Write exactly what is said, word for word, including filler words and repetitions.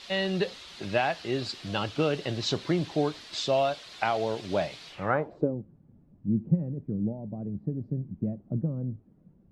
And that is not good, and the Supreme Court saw it our way. All right? So you can, if you're a law-abiding citizen, get a gun.